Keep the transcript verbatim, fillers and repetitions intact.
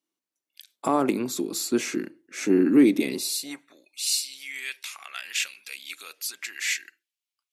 阿灵索斯市是瑞典西部西约塔兰省的一个自治市。